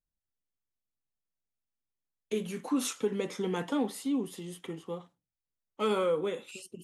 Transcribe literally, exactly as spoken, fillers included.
Et du coup, je peux le mettre le matin aussi ou c'est juste que le soir? Euh, ouais, juste que le